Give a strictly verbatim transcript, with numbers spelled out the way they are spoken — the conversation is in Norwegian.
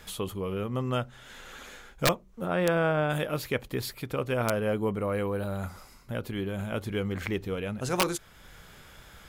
Så skal vi, men ja, jeg, jeg er skeptisk til at det her går bra i år. Jeg tror, jeg tror jeg vil slite i år igjen. Jeg skal faktisk